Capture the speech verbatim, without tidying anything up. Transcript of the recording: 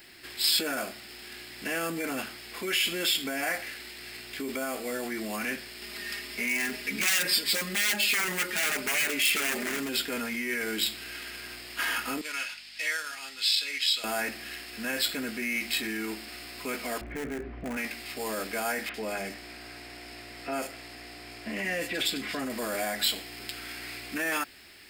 So now I'm going to push this back to about where we want it. And again, since I'm not sure what kind of body shell Wim is going to use, I'm going to err on the safe side, and that's going to be to put our pivot point for our guide flag up eh, just in front of our axle. Now,